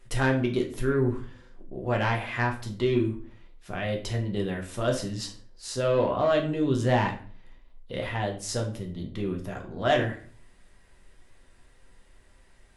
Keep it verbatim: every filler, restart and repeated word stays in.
time to get through what I have to do if I attended to their fusses. So all I knew was that it had something to do with that letter.